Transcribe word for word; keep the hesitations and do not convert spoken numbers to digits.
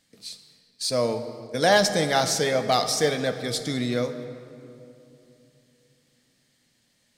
So the last thing I say about setting up your studio